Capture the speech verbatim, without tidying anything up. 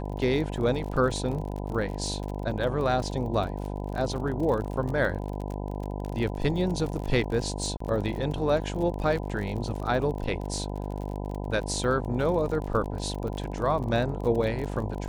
gave to any person grace and everlasting life as a reward for merit. The opinions of the papists are the intellectual pipe dreams of idle pates that serve no other purpose but to draw men away from the